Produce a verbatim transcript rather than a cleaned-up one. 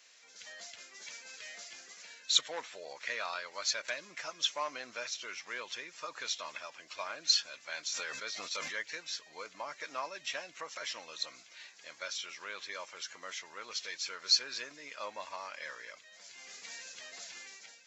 Support for K I O S F M comes from Investors Realty, focused on helping clients advance their business objectives with market knowledge and professionalism. Investors Realty offers commercial real estate services in the Omaha area.